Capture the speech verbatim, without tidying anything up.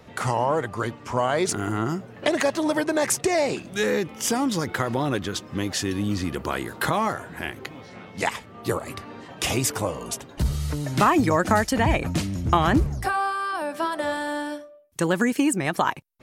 car at a great price. Uh-huh. And it got delivered the next day. It sounds like Carvana just makes it easy to buy your car, Hank. Yeah, you're right. Case closed. Buy your car today on Carvana. Delivery fees may apply.